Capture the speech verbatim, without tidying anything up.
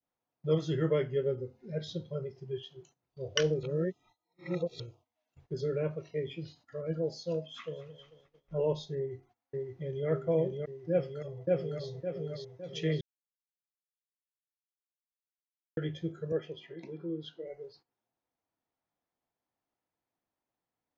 Notice are hereby given the Atchison Planning Commission will hold a hearing. Is there an application? Triangle Self Storage L L C and Yarko Defco Defco change thirty-two Commercial Street, legally described as